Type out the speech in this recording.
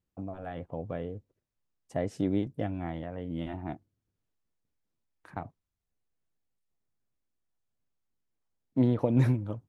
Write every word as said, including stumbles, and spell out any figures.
ทำอะไรเขาไปใช้ชีวิตยังไงอะไรเงี้ยฮะครับมีคนหนึ่งครับ